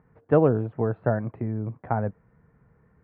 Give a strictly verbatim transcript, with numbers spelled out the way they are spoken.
distillers were starting to kind of